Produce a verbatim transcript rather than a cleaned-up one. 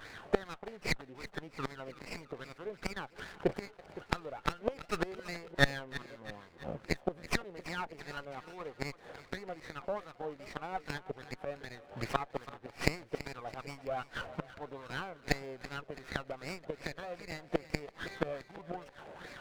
tema principe di questo inizio duemilaventicinque per la Fiorentina, perché allora, al netto delle ehm, esposizioni mediatiche dell'allenatore che prima dice una cosa, poi dice un'altra, anche per difendere di fatto le proprie scelte, ovvero la caviglia un po' dolorante durante il riscaldamento, eccetera, è evidente che eh, Gudmundsson